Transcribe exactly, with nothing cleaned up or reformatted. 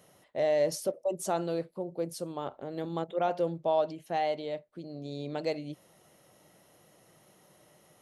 Eh, sto pensando che comunque, insomma, ne ho maturate un po' di ferie, quindi magari di...